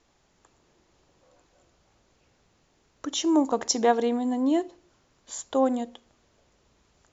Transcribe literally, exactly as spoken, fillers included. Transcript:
почему как тебя временно нет стонет